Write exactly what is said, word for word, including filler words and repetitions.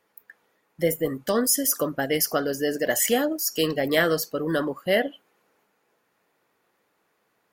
Desde entonces compadezco a los desgraciados que engañados por una mujer